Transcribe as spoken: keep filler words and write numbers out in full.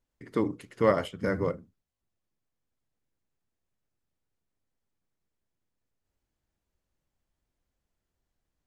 O que que tu, o que que tu acha até agora?